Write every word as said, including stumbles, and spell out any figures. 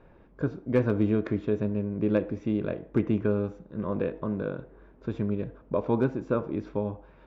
because guys are visual creatures and then they like to see like pretty girls and all that on the social media. But for girls itself is for